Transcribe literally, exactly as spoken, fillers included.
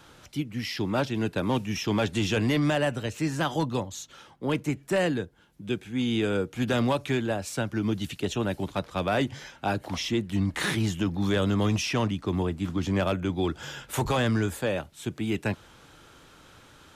du chômage et notamment du chômage des jeunes. Les maladresses, les arrogances ont été telles depuis euh, plus d'un mois que la simple modification d'un contrat de travail a accouché d'une crise de gouvernement, une chienlit, comme aurait dit le général de Gaulle. Faut quand même le faire. Ce pays est un